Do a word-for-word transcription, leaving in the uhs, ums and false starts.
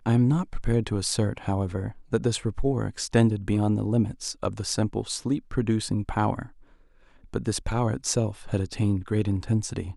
I am not prepared to assert, however, that this rapport extended beyond the limits of the simple sleep-producing power, but this power itself had attained great intensity.